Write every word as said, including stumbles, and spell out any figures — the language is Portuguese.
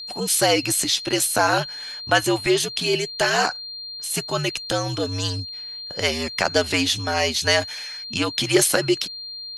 consegue se expressar, mas eu vejo que ele está se conectando a mim, é, cada vez mais, né? E eu queria saber que